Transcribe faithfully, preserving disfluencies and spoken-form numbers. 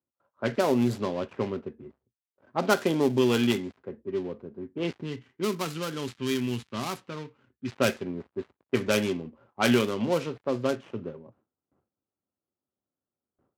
хотя он не знал, о чем эта песня. Однако ему было лень искать перевод этой песни, и он позволил своему соавтору, писательнице с псевдонимом Алена Может, создать шедевр.